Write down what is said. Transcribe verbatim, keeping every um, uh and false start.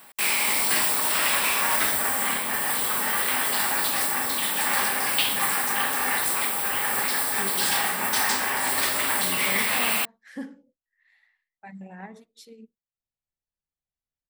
Vai lá, gente.